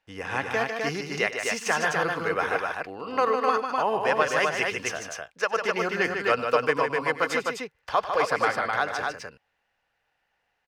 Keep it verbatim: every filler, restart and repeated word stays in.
यहाँका केही ट्याक्सी चालकहरूको व्यवहार पूर्ण रूपमा अव्यावसायिक देखिन्छ जब तिनीहरूले गन्तव्यमा पुगेपछि थप पैसा माग्न थाल्छन्।